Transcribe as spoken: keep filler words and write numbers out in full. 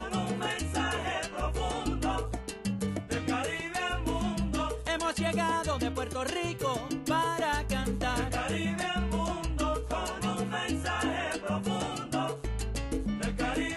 Un mensaje profundo del Caribe al mundo. Hemos llegado de Puerto Rico para cantar. Del Caribe al mundo con un mensaje profundo.